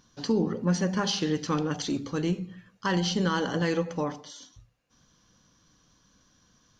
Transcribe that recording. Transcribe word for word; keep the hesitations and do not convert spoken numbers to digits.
L-avjatur ma setax jirritorna Tripoli għaliex ingħalaq l-ajruport.